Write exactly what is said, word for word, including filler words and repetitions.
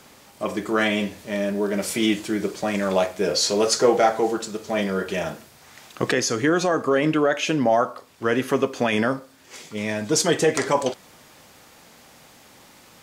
of the grain, and we're going to feed through the planer like this. So let's go back over to the planer again. Okay, so here's our grain direction mark ready for the planer, and this may take a couple